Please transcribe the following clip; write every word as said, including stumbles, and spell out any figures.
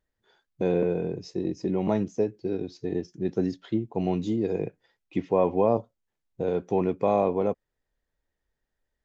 Euh, c'est, c'est le mindset, euh, c'est c'est l'état d'esprit, comme on dit, euh, qu'il faut avoir euh, pour ne pas, voilà,